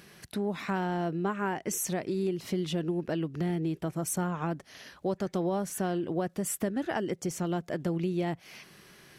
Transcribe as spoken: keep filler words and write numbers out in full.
مفتوحة مع إسرائيل في الجنوب اللبناني تتصاعد وتتواصل وتستمر الاتصالات الدولية.